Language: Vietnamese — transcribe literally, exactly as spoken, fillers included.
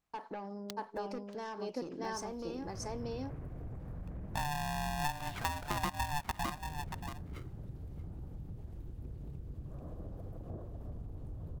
Hoạt động hoạt động nghệ thuật nào nghệ thuật nào mà khiến bạn say mê?